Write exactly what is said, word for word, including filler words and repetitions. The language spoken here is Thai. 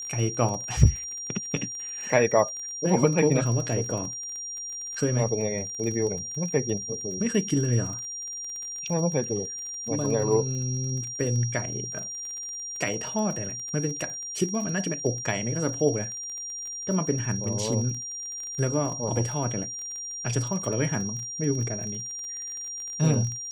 ไก่กรอบ ไก่กรอบเอ้ยไม่ผมไม่เคยกินนะคุ้นๆกับคำว่าไก่กรอบเคยไหม มาเป็นยังไงรีวิวหน่อยไม่เคยกินไม่เคยไม่เคยกินเลยเหรอใช่ไม่เคยกินเลยเนี่ยมันผมอยากรู้เป็นไก่แบบไก่ทอดอะไรมันเป็นไก่คิดว่ามันน่าจะเป็นอกไก่ไม่ก็สะโพกนะก็มาเป็นหั่นอ๋อเป็นชิ้นแล้วก็เอาไปอ๋อทอดอะไรอาจจะทอดก่อนแล้วค่อยหั่นมั้งไม่รู้เหมือนกันอันนี้เอออืม